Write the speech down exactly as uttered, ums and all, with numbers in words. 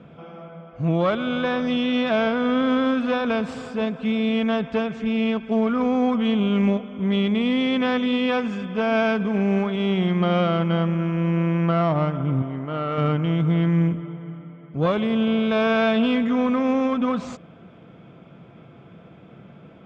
هو الذي أنزل السكينة في قلوب المؤمنين ليزدادوا إيمانا مع إيمانهم ولله جنود السماوات